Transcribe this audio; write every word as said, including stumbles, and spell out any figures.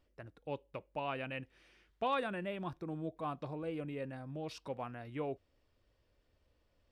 nyt Otto Paajanen. Paajanen ei mahtunut mukaan tuohon Leijonien Moskovan joukkoon.